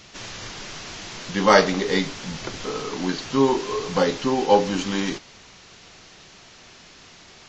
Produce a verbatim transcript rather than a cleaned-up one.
dividing eight uh, with two uh, by two, obviously